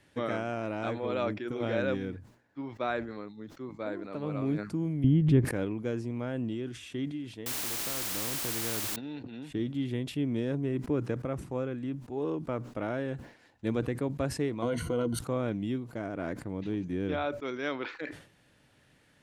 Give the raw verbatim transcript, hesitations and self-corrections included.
Mano, Caraca, na moral, aquele muito lugar era maneiro. muito vibe, mano. Muito vibe, Pô, na tava moral mesmo. muito mídia, cara. Lugarzinho maneiro, cheio de gente, lotadão, tá ligado? Uhum. Cheio de gente mesmo. E aí, pô, até pra fora ali, pô, pra praia. Lembro até que eu passei mal, a gente foi lá buscar um amigo. Caraca, uma doideira. Ah, tu lembra?